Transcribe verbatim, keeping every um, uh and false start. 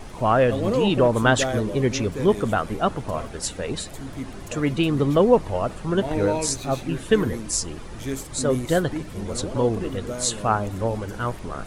required indeed all the masculine energy of look about the upper part of his face to redeem the lower part from an appearance of effeminacy, so delicately was it molded in its fine Norman outline.